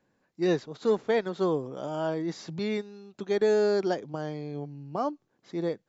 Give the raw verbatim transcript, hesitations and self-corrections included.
Yes, also friend also. Uh, it's been together like my mum say that